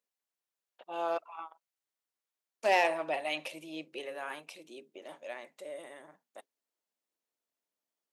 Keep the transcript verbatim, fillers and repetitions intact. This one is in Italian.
Uh, beh, vabbè, lei è incredibile, dai, incredibile, veramente.